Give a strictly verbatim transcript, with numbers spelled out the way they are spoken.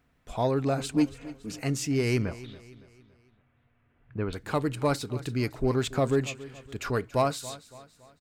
Pollard last week was N C A A milk. There was a coverage bust that looked to be a quarters coverage. Detroit busts.